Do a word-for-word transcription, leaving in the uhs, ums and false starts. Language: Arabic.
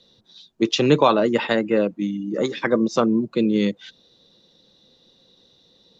بيتشنجوا على اي حاجه، بي... اي حاجه مثلا ممكن